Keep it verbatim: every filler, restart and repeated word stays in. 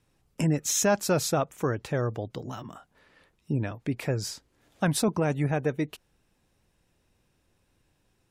And it sets us up for a terrible dilemma, you know, because I'm so glad you had that vacation.